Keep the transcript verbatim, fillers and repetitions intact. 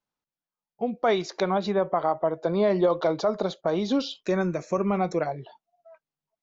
Un país que no hagi de pagar per tenir allò que els altres països tenen de forma natural.